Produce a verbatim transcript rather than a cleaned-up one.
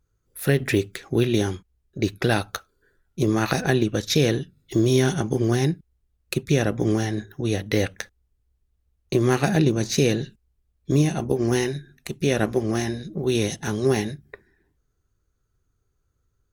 Frederick William de Klerk i mwaka alip acel mia abongwen ki pyerabongwen wi adek. I mwaka alip acel mia abongwen ki pyerabongwen wiye angwen,